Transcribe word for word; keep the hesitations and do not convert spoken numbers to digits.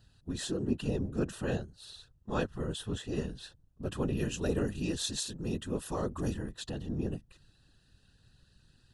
We soon became good friends. My purse was his, but twenty years later he assisted me to a far greater extent in Munich.